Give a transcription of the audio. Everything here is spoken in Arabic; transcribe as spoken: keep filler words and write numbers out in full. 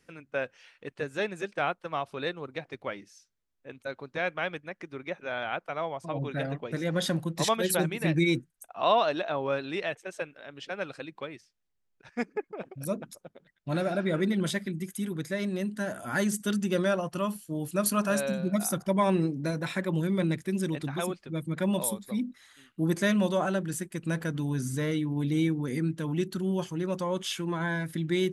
انت انت ازاي نزلت قعدت مع فلان ورجعت كويس؟ انت كنت قاعد معاه متنكد ورجعت قعدت على القهوه مع اه اصحابك انت ورجعت انت ليه كويس. يا باشا ما كنتش هما مش كويس وانت في فاهمين. البيت؟ اه لا، هو ليه اساسا مش انا اللي خليك كويس. بالظبط. وانا بقى انا بيقابلني المشاكل دي كتير، وبتلاقي ان انت عايز ترضي جميع الاطراف وفي نفس الوقت عايز ترضي نفسك. آه طبعا ده ده حاجه مهمه انك تنزل انت وتتبسط حاول تبقى في مكان اه مبسوط طبعا. فيه. وبتلاقي الموضوع قلب لسكه نكد، وازاي وليه وامتى وليه تروح وليه ما تقعدش مع في البيت.